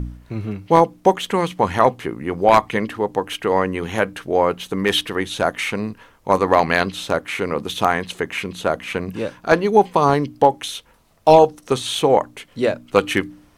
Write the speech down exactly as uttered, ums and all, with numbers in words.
Mm-hmm. Well, bookstores will help you. You walk into a bookstore and you head towards the mystery section or the romance section or the science fiction section, yeah. and you will find books of the sort yeah. that you've